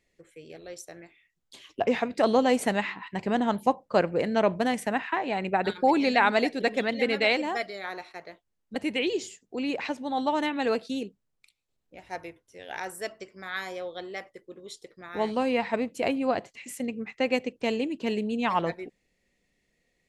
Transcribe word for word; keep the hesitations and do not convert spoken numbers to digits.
شوفي الله يسامح. لا يا حبيبتي، الله لا يسامحها، احنا كمان هنفكر بان ربنا يسامحها يعني بعد آه كل اللي يعني عملته ده كمان المشكلة ما بندعي لها. بتتبدل على حدا. ما تدعيش، قولي حسبنا الله ونعم الوكيل. يا حبيبتي عذبتك معايا وغلبتك ودوشتك معايا. والله يا حبيبتي اي وقت تحسي انك محتاجة تتكلمي كلميني يا على طول. حبيبتي